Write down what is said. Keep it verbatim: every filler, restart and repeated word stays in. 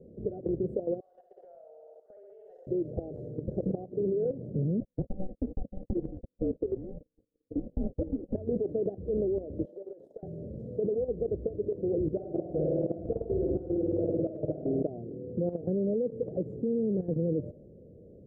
Get up and do so long. Big uh, property here. Mm-hmm. That loop will play back in the world. You should be able to express. So the world's got the certificate for what you've done. Well, I mean, it looks extremely imaginative.